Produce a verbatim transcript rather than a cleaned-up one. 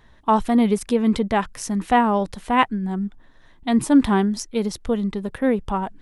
Often it is given to ducks and fowl to fatten them, and sometimes it is put into the curry pot.